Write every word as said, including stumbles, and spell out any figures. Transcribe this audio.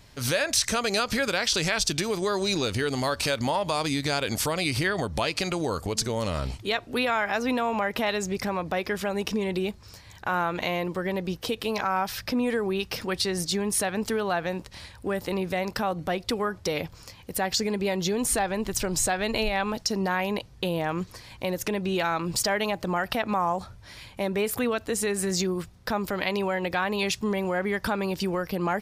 event coming up here that actually has to do with where we live here in the Marquette Mall. Bobby, you got it in front of you here, and we're biking to work. What's going on? Yep, we are. As we know, Marquette has become a biker-friendly community, um, and we're going to be kicking off Commuter Week, which is June seventh through eleventh, with an event called Bike to Work Day. It's actually going to be on June seventh. It's from seven a.m. to nine a.m., and it's going to be um, starting at the Marquette Mall. And basically what this is, is you come from anywhere, Negaunee, Ishpeming, wherever you're coming, if you work in Marquette,